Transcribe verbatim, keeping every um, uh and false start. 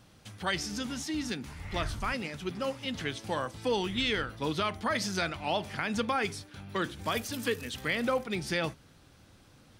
Prices of the season, plus finance with no interest for a full year. Closeout prices on all kinds of bikes. Bert's Bikes and Fitness grand opening sale